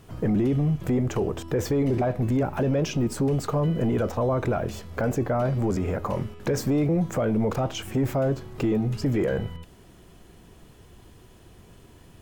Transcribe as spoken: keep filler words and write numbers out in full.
Im Leben wie im Tod. Deswegen begleiten wir alle Menschen, die zu uns kommen, in ihrer Trauer gleich. Ganz egal, wo sie herkommen. Deswegen, für eine demokratische Vielfalt, gehen Sie wählen.